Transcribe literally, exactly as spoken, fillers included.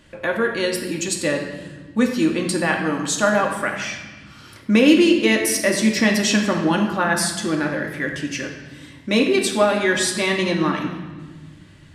Whatever it is that you just did with you into that room, start out fresh. Maybe it's as you transition from one class to another if you're a teacher. Maybe it's while you're standing in line.